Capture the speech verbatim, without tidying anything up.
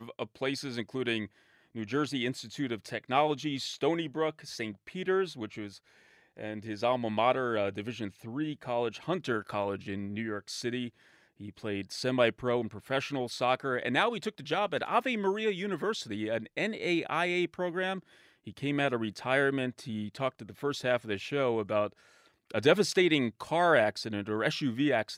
of places, including New Jersey Institute of Technology, Stony Brook, Saint Peter's, which was, and his alma mater, uh, Division three college, Hunter College in New York City. He played semi-pro and professional soccer, and now he took the job at Ave Maria University, an N A I A program. He came out of retirement. He talked at the first half of the show about a devastating car accident or S U V accident